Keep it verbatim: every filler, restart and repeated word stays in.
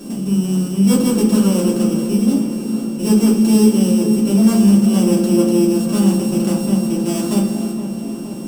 Mm, yo creo que está reconocido. Yo creo que eh, si tenemos muy claro que lo que nos van a hacer cansancio es trabajar